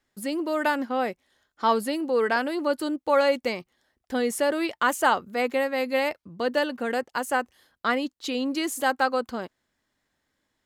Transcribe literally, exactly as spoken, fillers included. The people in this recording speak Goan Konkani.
हावजिंग बोर्डान हय, हावजिंग बोर्डानूय वचून पळय तें, थंयसरूय आसा वेगळे वेगळे बदल घडत आसात आनी चेंजीस जाता गो थंय.